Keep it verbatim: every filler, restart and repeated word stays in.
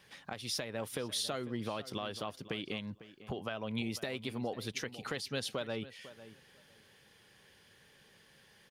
as you say, they'll feel so revitalised after beating Port Vale on New Year's Day, given what was a tricky Christmas where they